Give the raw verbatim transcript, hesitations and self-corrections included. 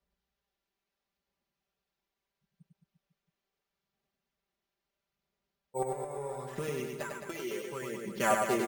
哦，所以长辈也会比较佩